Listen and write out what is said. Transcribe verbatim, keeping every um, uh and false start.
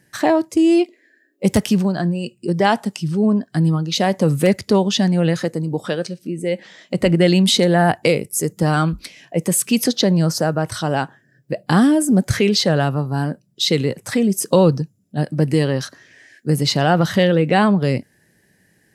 אחרי אותי את הכיוון, אני יודעת את הכיוון, אני מרגישה את הוקטור שאני הולכת, אני בוחרת לפי זה את הגדלים של העץ, את, ה, את הסקיצות שאני עושה בהתחלה, ואז מתחיל שלב אבל, של להתחיל לצעוד בדרך, וזה שלב אחר לגמרי,